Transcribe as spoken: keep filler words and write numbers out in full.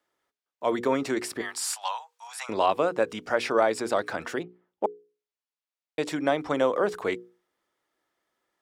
Are we going to experience slow, oozing lava that depressurizes our country? Or a magnitude nine point oh earthquake